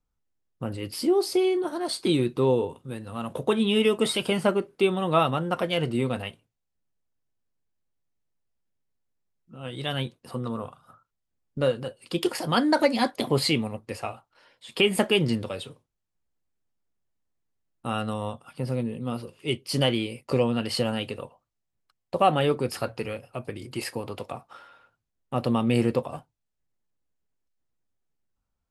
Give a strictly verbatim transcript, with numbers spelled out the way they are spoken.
まあ、実用性の話で言うと、あの、ここに入力して検索っていうものが真ん中にある理由がない。あ、いらない、そんなものは。だ、だ、結局さ、真ん中にあってほしいものってさ、検索エンジンとかでしょ。あの、検索エンジン、まあ、そうエッジなり、クロームなり知らないけど。とか、まあ、よく使ってるアプリ、ディスコードとか。あと、まあ、メールとか。